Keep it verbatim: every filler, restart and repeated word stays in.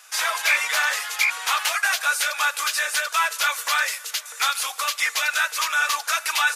Hapo dakasema tucheze butterfly. Na mzuko kipanda tunaruka kima